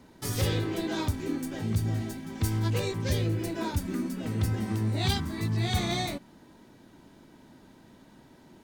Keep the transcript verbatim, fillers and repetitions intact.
Thinking of you, baby. I keep thinking of you, baby. Every day.